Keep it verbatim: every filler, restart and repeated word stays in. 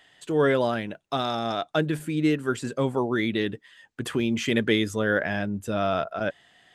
storyline, uh, undefeated versus overrated between Shayna Baszler and uh, uh,